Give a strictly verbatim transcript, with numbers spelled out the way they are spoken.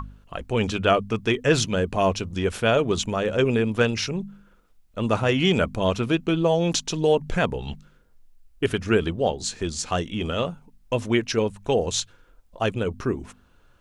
I pointed out that the Esme part of the affair was my own invention, and the hyena part of it belonged to Lord Pebham, if it really was his hyena, of which, of course, I've no proof.